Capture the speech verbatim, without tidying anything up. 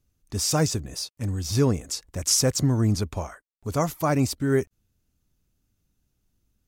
decisiveness, and resilience that sets Marines apart. With our fighting spirit...